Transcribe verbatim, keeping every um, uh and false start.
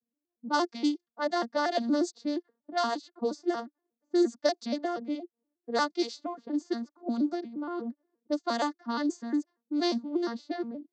बाकी अदाकारनस छे राज खोसला, सज कच्चे धागे, राकेश रोशन सज खून भरी मांग, फराह खान सज मैं हूं ना शामिल।